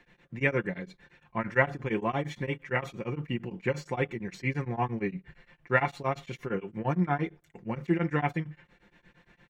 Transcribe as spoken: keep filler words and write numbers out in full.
the other guys. On Draft, you play live snake drafts with other people, just like in your season-long league. Drafts last just for one night. Once you're done drafting,